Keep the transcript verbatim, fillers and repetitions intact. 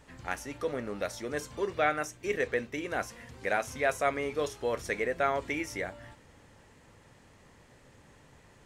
así como inundaciones urbanas y repentinas. Gracias amigos por seguir esta noticia.